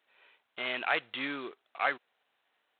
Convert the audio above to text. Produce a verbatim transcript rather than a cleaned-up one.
And I do, I